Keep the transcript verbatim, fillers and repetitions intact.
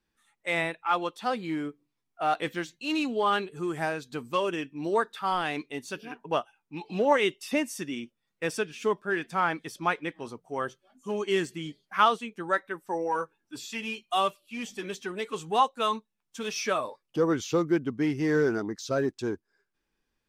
And I will tell you, uh, if there's anyone who has devoted more time in such a, well, m- more intensity in such a short period of time, it's Mike Nichols, of course, who is the housing director for the city of Houston. Mister Nichols, welcome to the show. Trevor, it's so good to be here, and I'm excited to